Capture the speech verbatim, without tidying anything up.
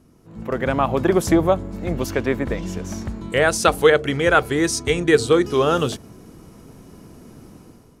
Programa Rodrigo Silva, em busca de evidências. Essa foi a primeira vez em dezoito anos